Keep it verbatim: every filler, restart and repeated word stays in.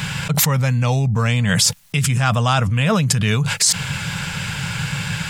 Look for the no-brainers. If you have a lot of mailing to do,